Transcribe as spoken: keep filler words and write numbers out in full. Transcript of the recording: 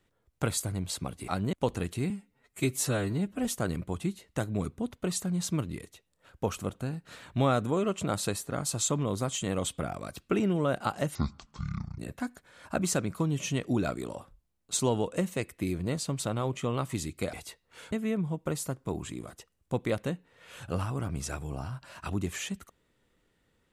prestanem smrdiť. A ne, po tretie, keď sa neprestanem potiť, tak môj pot prestane smrdieť. Po štvrté, moja dvojročná sestra sa so mnou začne rozprávať plynule a efektívne, tak, aby sa mi konečne uľavilo. Slovo efektívne som sa naučil na fyzike. Neviem ho prestať používať. Po piate, Laura mi zavolá a bude všetko